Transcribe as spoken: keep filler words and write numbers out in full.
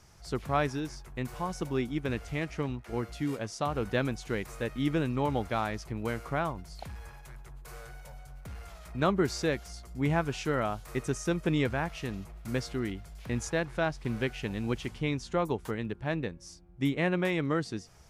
surprises, and possibly even a tantrum or two, as Sato demonstrates that even a normal guys can wear crowns. Number six, we have Ashura. It's a symphony of action, mystery, and steadfast conviction in which Akane's struggle for independence. The anime immerses